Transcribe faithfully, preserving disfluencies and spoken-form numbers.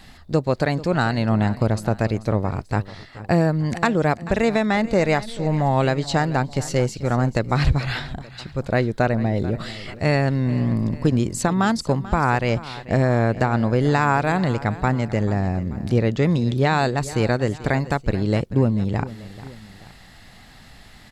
Dopo trentuno anni non è ancora stata ritrovata. Um, allora, brevemente riassumo la vicenda, anche se sicuramente Barbara ci potrà aiutare meglio. Um, quindi Samman scompare uh, da Novellara, nelle campagne del, di Reggio Emilia, la sera del trenta aprile duemila.